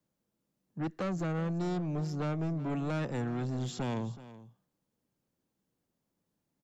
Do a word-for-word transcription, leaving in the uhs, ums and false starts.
Rita Zahrani, Muslimin Bulai and Rosy Shaw.